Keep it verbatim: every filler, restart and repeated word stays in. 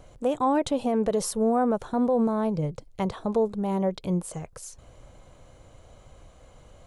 They are to him but a swarm of humble-minded and humble-mannered insects.